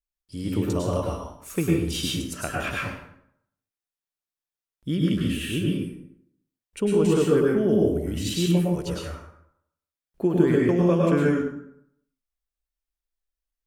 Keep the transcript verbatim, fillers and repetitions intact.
一度遭到废弃残害。以彼时日，中国社会落伍于西方国家，故对东方之